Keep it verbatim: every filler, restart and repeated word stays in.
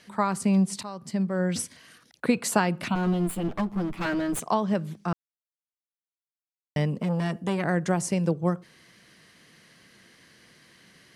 crossings, Tall Timbers, Creekside Commons, and Oakland Commons all have, uh, and, and that they are addressing the work